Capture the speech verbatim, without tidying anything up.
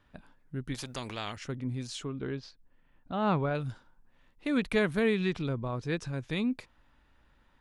repeated Danglars, shrugging his shoulders. Ah, well, he would care very little about it, I think.